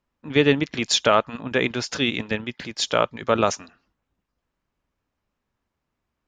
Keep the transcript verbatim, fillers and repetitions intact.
wir den Mitgliedstaaten und der Industrie in den Mitgliedstaaten überlassen.